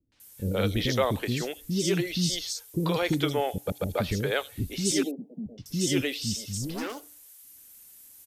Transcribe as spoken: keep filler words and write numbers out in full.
Euh, mais j'ai pas l'impression. S'ils réussissent correctement, bah, bah, bah super. Et s'ils réussissent bien,